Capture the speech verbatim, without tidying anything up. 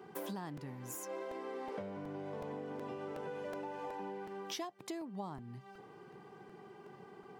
Flanders. Chapter one.